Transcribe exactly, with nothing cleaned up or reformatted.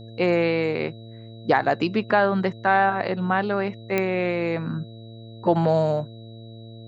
eh, ya, la típica donde está el malo este como